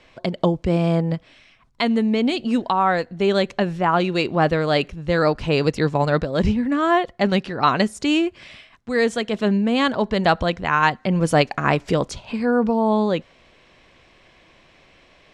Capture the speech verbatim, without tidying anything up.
and open. And the minute you are, they like evaluate whether like they're okay with your vulnerability or not and like your honesty. Whereas like if a man opened up like that and was like, I feel terrible, like